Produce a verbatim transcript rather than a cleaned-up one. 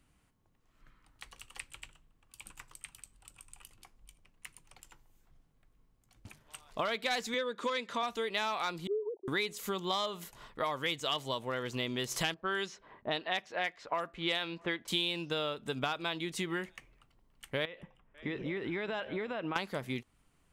Alright guys, we are recording Koth right now. I'm here with Raids for Love, or Raids of Love, whatever his name is, Tempers, and X X R P M thirteen, the the Batman YouTuber, right? You're you're, you're that you're that Minecraft YouTuber.